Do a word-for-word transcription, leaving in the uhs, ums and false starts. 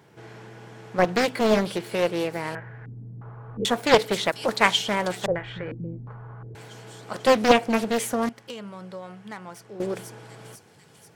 vagy béküljön ki férjével, és a férfi se bocsássa el a feleségét. A többieknek viszont én mondom, nem az Úr,